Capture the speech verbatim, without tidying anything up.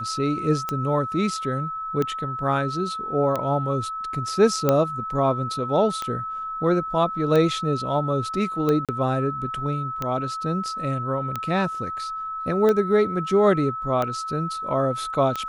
Sea is the northeastern, which comprises or almost consists of the province of Ulster, where the population is almost equally divided between Protestants and Roman Catholics, and where the great majority of Protestants are of Scotch